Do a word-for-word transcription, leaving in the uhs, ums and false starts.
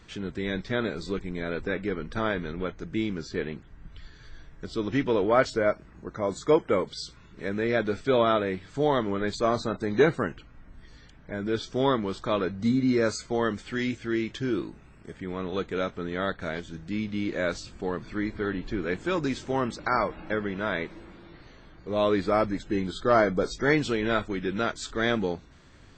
that the antenna is looking at at that given time and what the beam is hitting. And so the people that watched that were called scope dopes, and they had to fill out a form when they saw something different. And this form was called a D D S Form three thirty-two. If you want to look it up in the archives, the D D S Form three thirty-two. They filled these forms out every night with all these objects being described, but strangely enough, we did not scramble